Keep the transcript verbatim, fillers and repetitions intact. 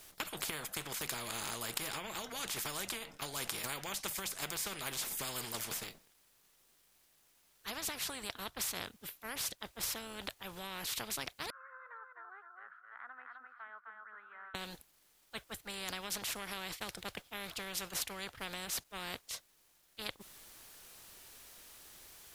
I don't care if people think I, I like it. I'll, I'll watch it. If I like it, I'll like it. And I watched the first episode, and I just fell in love with it. I was actually the opposite. The first episode I watched, I was like, I don't know if I like this. The animation style didn't really um, click with me, and I wasn't sure how I felt about the characters or the story premise, but it